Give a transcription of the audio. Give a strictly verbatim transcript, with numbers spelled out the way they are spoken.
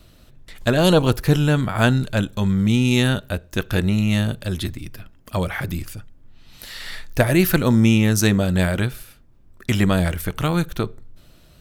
الآن أبغى أتكلم عن الأمية التقنية الجديدة أو الحديثة. تعريف الأمية زي ما نعرف اللي ما يعرف يقرأ ويكتب،